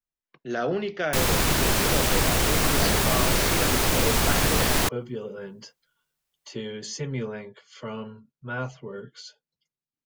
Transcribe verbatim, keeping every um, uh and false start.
La única aerolínea que opera desde Simulink equivalent to Simulink from MathWorks.